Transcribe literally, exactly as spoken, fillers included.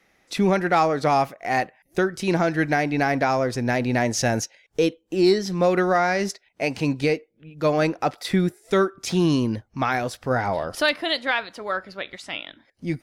two hundred dollars off at one thousand three hundred ninety-nine dollars and ninety-nine cents. It is motorized and can get going up to thirteen miles per hour. So I couldn't drive it to work is what you're saying. You